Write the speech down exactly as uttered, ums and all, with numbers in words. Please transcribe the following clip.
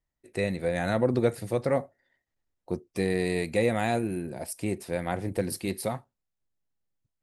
التاني فاهم. يعني انا برضو جت في فتره كنت جايه معايا السكيت، فاهم؟ عارف انت السكيت صح؟